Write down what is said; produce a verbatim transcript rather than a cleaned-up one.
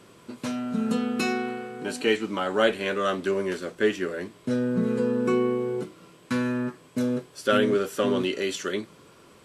In this case, with my right hand, what I'm doing is arpeggioing, starting with a thumb on the A string,